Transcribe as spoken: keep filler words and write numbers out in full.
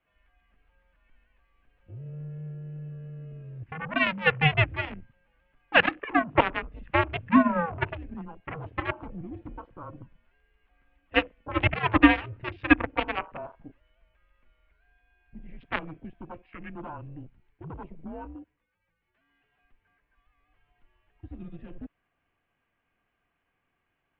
Questo facciamento danno, una cosa buona. Questo credo sia